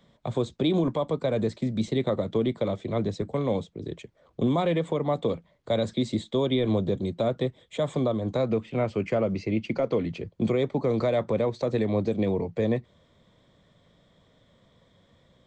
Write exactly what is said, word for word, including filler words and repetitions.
A fost primul papă care a deschis Biserica Catolică la final de secol nouăsprezece, un mare reformator care a scris istorie în modernitate și a fundamentat doctrina socială a Bisericii Catolice, într-o epocă în care apăreau statele moderne europene